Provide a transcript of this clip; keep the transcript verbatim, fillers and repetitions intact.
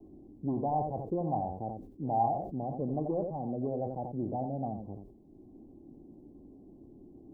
อยู่ได้ครับเชื่อหมอครับหมอหมอเห็นมาเยอะผ่านมาเยอะแล้วครับอยู่ได้แน่นอนครับ